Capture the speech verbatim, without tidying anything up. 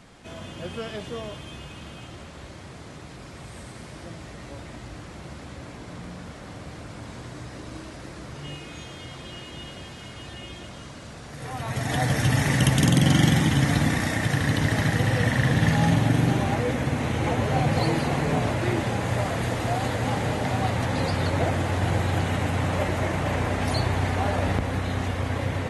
Eso, eso...